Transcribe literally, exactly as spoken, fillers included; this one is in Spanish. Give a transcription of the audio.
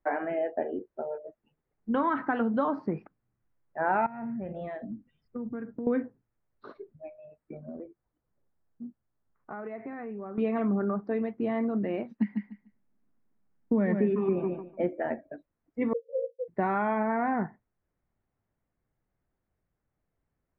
Págame detallito o algo así. No, hasta los doce. Ah, genial. Súper cool. Buenísimo, ¿viste? Habría que averiguar bien, a lo mejor no estoy metida en donde es. Pues Sí, sí, exacto. sí, porque está,